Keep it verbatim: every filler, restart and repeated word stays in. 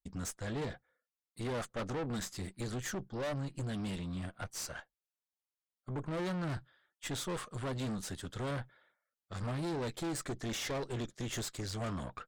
на столе, я в подробности изучу планы и намерения отца. Обыкновенно часов в одиннадцать утра в моей лакейской трещал электрический звонок,